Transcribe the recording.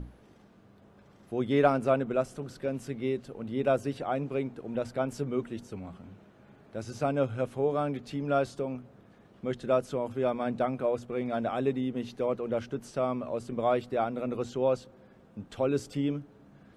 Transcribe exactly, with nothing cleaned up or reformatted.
wo jeder an seine Belastungsgrenze geht und jeder sich einbringt, um das Ganze möglich zu machen. Das ist eine hervorragende Teamleistung. Ich möchte dazu auch wieder meinen Dank ausbringen an alle, die mich dort unterstützt haben aus dem Bereich der anderen Ressorts. Ein tolles Team.